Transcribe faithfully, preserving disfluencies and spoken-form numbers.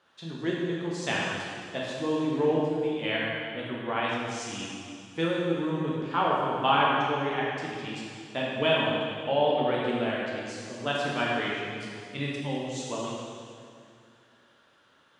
to rhythmical sounds that slowly roll through the air like a rising sea, filling the room with powerful vibratory activities that whelmed all irregularities of lesser vibrations in its own swelling.